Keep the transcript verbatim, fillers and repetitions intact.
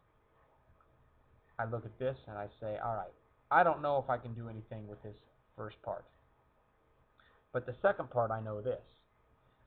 I look at this and I say, alright, I don't know if I can do anything with this first part. But the second part, I know this.